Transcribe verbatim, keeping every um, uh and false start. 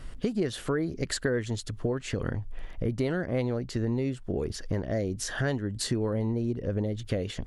He gives free excursions to poor children, a dinner annually to the newsboys, and aids hundreds who are in need of an education.